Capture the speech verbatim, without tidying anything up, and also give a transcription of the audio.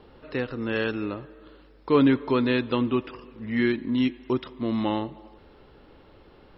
éternelle qu'on ne connaît dans d'autres lieux ni autres moments.